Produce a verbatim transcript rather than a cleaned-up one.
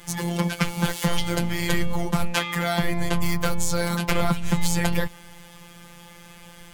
На каждом берегу от окраины и до центра все как